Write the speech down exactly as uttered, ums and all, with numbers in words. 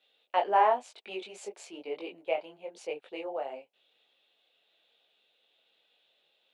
At last, Beauty succeeded in getting him safely away.